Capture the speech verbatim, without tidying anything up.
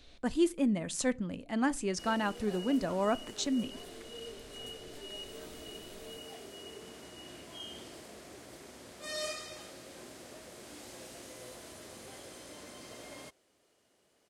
But he's in there, certainly, unless he has gone out through the window or up the chimney.